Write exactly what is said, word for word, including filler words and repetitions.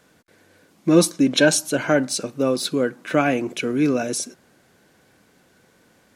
Mostly just the hearts of those who are trying to realize